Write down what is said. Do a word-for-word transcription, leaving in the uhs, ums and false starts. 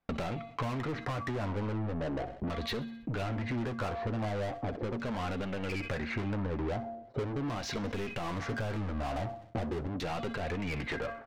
എന്നാൽ കോൺഗ്രസ് പാർട്ടി അംഗങ്ങളിൽ നിന്നല്ല, മറിച്ച് ഗാന്ധിജിയുടെ കർശനമായ അച്ചടക്ക മാനദണ്ഡങ്ങളിൽ പരിശീലനം നേടിയ സ്വന്തം ആശ്രമത്തിലെ താമസക്കാരിൽ നിന്നാണ് അദ്ദേഹം ജാഥക്കാരെ നിയമിച്ചത്.